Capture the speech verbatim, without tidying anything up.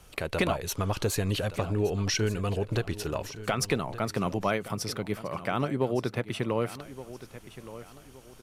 dabei genau. ist. Man macht das ja nicht einfach nur, um schön über einen roten Teppich zu laufen. Ganz genau, ganz genau. Wobei Franziska Giffey auch gerne über rote Teppiche läuft.